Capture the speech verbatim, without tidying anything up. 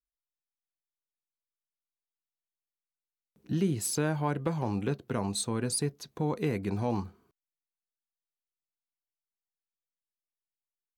Lise har behandlet brannsåret sitt på egen hånd.